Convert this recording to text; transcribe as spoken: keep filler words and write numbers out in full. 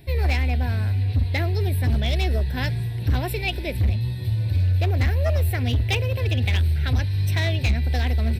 ないのであれば、ダンゴムシさんがマヨネーズを買わせないことですかね。でもダンゴムシさんも一回だけ食べてみたらハマっちゃうみたいなことがあるかもし